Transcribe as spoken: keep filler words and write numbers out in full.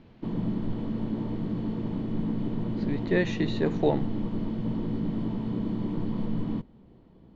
Светящийся фон.